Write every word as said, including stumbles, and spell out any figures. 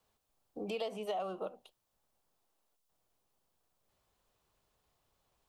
دي لذيذة قوي برضه.